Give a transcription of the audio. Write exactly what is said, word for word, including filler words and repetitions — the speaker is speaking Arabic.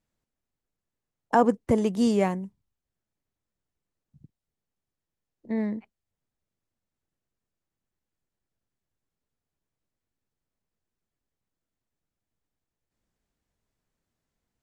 او بتتلجيه يعني. امم.